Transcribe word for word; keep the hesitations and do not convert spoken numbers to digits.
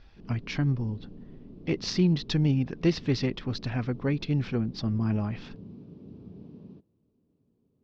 I trembled. It seemed to me that this visit was to have a great influence on my life.